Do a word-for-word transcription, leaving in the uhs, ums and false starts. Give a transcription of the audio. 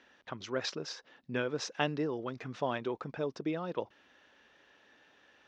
becomes restless, nervous, and ill when confined or compelled to be idle.